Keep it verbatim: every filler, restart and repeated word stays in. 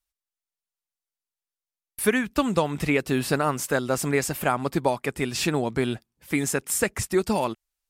Förutom de tre tusen anställda som reser fram och tillbaka till Tjernobyl finns ett sextiotal